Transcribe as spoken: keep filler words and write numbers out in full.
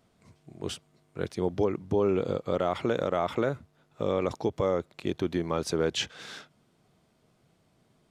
recimo bolj, bolj rahle, rahle, lahko pa je tudi malce več